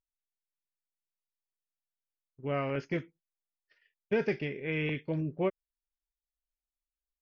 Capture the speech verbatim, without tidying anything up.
Wow, es que fíjate que eh, concuerdo.